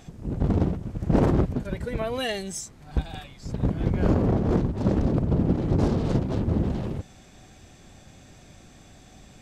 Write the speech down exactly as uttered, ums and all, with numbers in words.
Gotta clean my lens. Ah, you said it. There we go.